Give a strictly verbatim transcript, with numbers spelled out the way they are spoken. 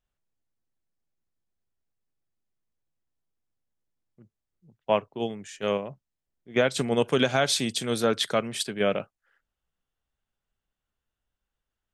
Farklı olmuş ya. Gerçi Monopoly her şey için özel çıkarmıştı bir ara.